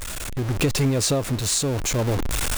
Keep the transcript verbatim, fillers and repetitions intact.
you'll be getting yourself into sore trouble.